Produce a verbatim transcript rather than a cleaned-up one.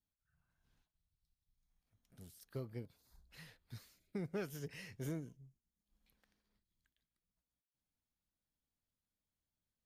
Pues, como que... Es- es-